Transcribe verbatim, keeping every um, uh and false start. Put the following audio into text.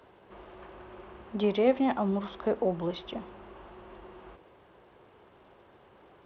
деревня амурской области